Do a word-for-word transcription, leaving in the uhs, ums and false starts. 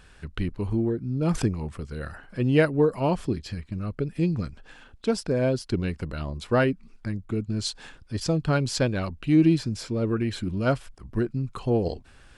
There are people who were nothing over there, and yet were awfully taken up in England, just as, to make the balance right, thank goodness, they sometimes send out beauties and celebrities who left the Britain cold.